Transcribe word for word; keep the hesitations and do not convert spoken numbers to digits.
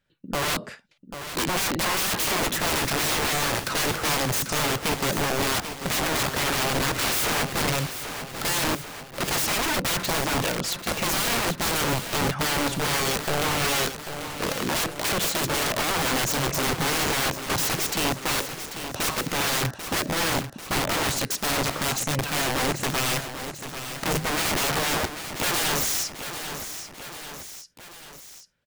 book. They're not actually trying to drive around with concrete and stone people that will not walk around and that's so funny. Um, okay, so I want to go back to the windows, because I have been in, in homes where or like Chris's Little Owen as an example, we have a sixteen foot pocket door that really almost expands across the entire length of our of the window. It is